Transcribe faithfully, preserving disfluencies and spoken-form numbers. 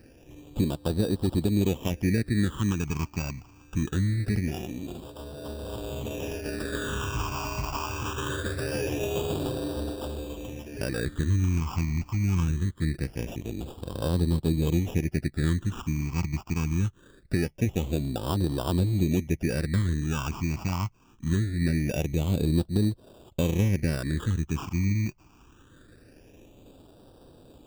ثم قذائف تدمر قافلات محملة بالركاب في أندرمان. على كلام يحييكم وعليكم تفاصيل. أعلن طيارو شركة كانتس في غرب استراليا توقفهم عن العمل لمدة أربع وعشرين ساعة يوم الأربعاء المقبل الرابع من شهر تشرين